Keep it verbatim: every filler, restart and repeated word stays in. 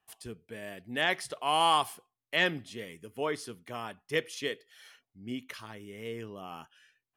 to bed. Next off, M J, the voice of God, dipshit, Michaela.